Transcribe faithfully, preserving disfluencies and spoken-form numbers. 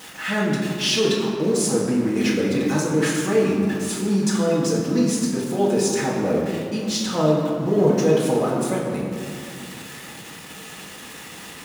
And should also be reiterated as a refrain three times at least before this tableau, each time more dreadful and threatening.